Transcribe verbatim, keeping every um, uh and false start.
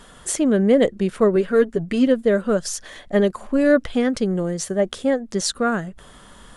seemed a minute before we heard the beat of their hoofs and a queer panting noise that I can't describe.